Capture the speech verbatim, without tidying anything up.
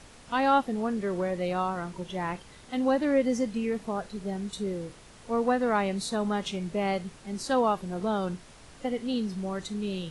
I often wonder where they are, Uncle Jack, and whether it is a dear thought to them, too, or whether I am so much in bed, and so often alone, that it means more to me.